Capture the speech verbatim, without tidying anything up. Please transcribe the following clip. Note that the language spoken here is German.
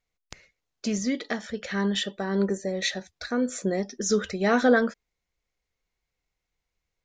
Die südafrikanische Bahngesellschaft Transnet suchte jahrelang